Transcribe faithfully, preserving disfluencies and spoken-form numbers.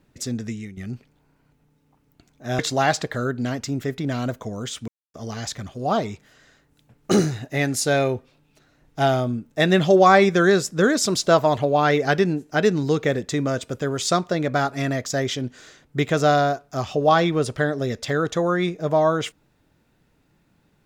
into the Union, uh, which last occurred in nineteen fifty-nine, of course, with Alaska and Hawaii. And so, um, and then Hawaii, there is, there is some stuff on Hawaii. I didn't, I didn't look at it too much, but there was something about annexation because, uh, uh Hawaii was apparently a territory of ours